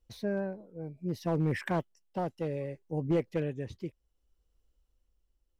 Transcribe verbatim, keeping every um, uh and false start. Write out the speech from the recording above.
Mi s-au mișcat toate obiectele de sticlă.